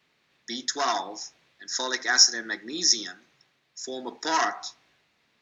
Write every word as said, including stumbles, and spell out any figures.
B twelve, and folic acid and magnesium form a part